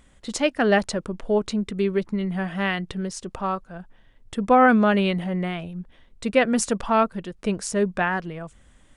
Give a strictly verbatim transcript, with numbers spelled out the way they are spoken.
to take a letter purporting to be written in her hand to Mister Parker, to borrow money in her name, to get Mister Parker to think so badly of her.